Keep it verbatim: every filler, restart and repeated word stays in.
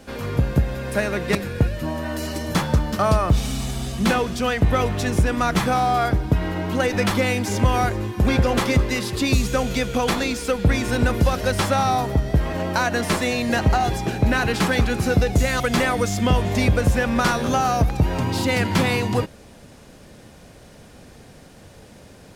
Taylor gang. Uh, no joint roaches in my car. Play the game smart. We gon' get this cheese. Don't give police a reason to fuck us all. I done seen the ups, not a stranger to the down. But now it's smoke divas in my loft. Champagne with